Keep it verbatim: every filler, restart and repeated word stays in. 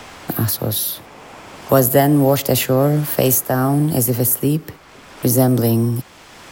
Assos, was then washed ashore, face down, as if asleep, resembling